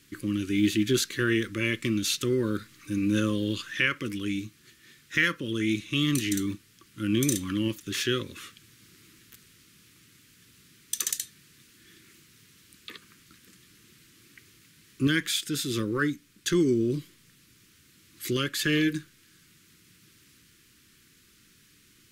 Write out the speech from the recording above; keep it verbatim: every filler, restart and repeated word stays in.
one of these, you just carry it back in the store and they'll happily, happily hand you a new one off the shelf. Next, this is a Right Tool flex head.